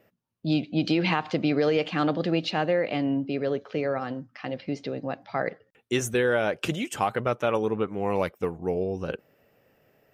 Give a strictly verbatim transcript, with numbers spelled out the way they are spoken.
you, you do have to be really accountable to each other and be really clear on kind of who's doing what part. Is there a, could you talk about that a little bit more, like the role that